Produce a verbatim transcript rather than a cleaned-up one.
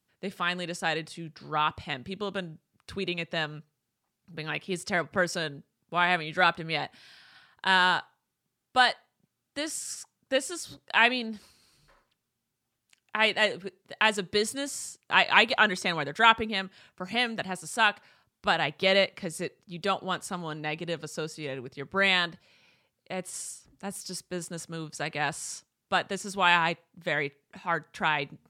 they finally decided to drop him. People have been tweeting at them, being like, he's a terrible person. Why haven't you dropped him yet? Uh, but this, this is, I mean, I, I as a business, I, I understand why they're dropping him. For him, that has to suck, but I get it because it you don't want someone negative associated with your brand. It's that's just business moves, I guess. But this is why I very hard tried